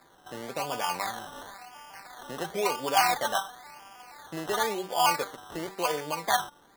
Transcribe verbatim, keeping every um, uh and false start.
มึงไม่ต้องมาด่ามามึงก็พูดกับกูได้แต่แบบมึงก็ได้มูฟออนกับชีวิตตัวเองบ้างป่ะ